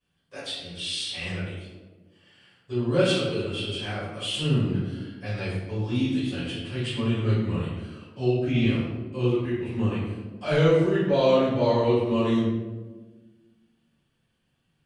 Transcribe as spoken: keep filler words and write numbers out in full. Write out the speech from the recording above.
That's insanity. The rest of businesses have assumed and they've believed these things. It takes money to make money. O P M, other people's money. Everybody borrows money.